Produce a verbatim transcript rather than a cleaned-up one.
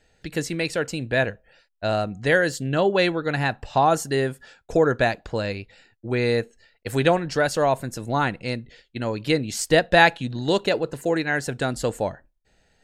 because he makes our team better. Um, there is no way we're going to have positive quarterback play with if we don't address our offensive line. And, you know, again, you step back, you look at what the 49ers have done so far.